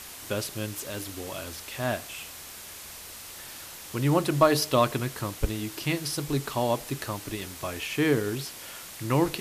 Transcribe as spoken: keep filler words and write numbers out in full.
investments as well as cash. When you want to buy stock in a company, you can't simply call up the company and buy shares, nor can